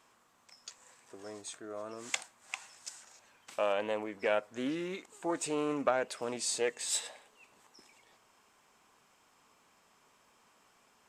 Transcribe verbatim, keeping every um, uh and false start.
the ring screw on them. Uh, and then we've got the fourteen by twenty-six